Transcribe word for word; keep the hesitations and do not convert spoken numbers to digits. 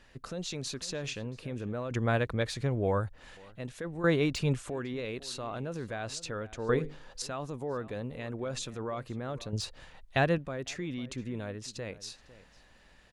Clinching succession came the melodramatic Mexican War, and February eighteen forty-eight saw another vast territory, south of Oregon and west of the Rocky Mountains, added by treaty to the United States.